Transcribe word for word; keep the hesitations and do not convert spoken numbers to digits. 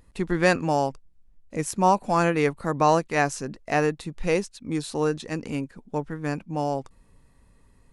To prevent mold, a small quantity of carbolic acid added to paste, mucilage, and ink will prevent mold.